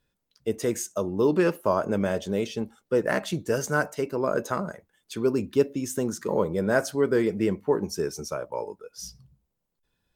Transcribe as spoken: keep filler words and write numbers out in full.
It takes a little bit of thought and imagination, but it actually does not take a lot of time to really get these things going. And that's where the, the importance is inside of all of this.